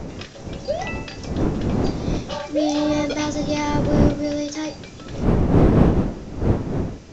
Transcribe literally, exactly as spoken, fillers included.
Me and Bowser, yeah, we're really tight.